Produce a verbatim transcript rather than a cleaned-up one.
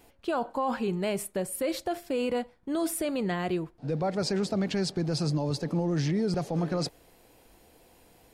que ocorre nesta sexta-feira no seminário. O debate vai ser justamente a respeito dessas novas tecnologias, da forma que elas